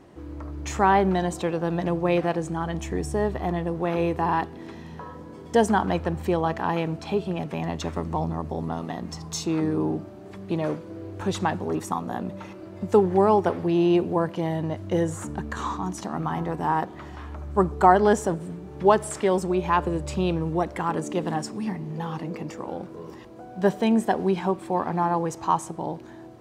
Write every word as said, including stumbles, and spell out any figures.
try and minister to them in a way that is not intrusive and in a way that does not make them feel like I am taking advantage of a vulnerable moment to, you know, push my beliefs on them. The world that we work in is a constant reminder that regardless of what skills we have as a team and what God has given us, we are not in control. The things that we hope for are not always possible,